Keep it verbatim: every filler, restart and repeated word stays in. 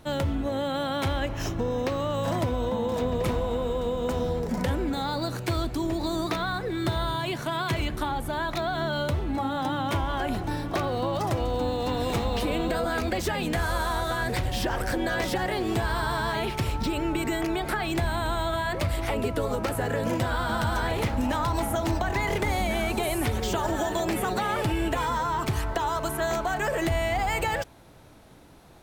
Даналықты туғылған айқай қазағым ай. Кең далаңдай жайнаған жарқына жарың ай. Еңбегіңмен қайнаған әнге толы базарың ай. Намысым бар бермеген жау қолын салғанда, табысы бар үрлеген